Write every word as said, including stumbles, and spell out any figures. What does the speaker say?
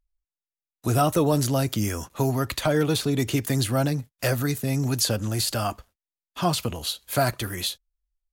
Without the ones like you, who work tirelessly to keep things running, everything would suddenly stop. Hospitals, factories,